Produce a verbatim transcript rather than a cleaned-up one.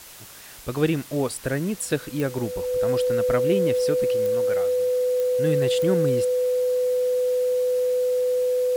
Поговорим о страницах и о группах, потому что направления все-таки немного разные. Ну и начнем мы, естественно,